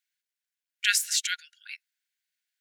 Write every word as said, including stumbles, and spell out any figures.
Just the struggle point.